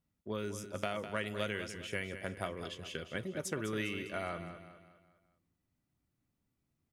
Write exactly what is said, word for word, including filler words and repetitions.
was about writing letters and sharing a pen pal relationship. I think that's a really um,